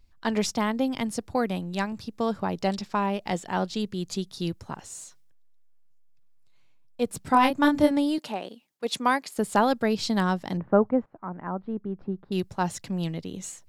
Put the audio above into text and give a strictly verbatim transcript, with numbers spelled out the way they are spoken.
understanding and supporting young people who identify as L G B T Q plus. It's Pride Month in the U K, which marks the celebration of and focus on L G B T Q plus communities.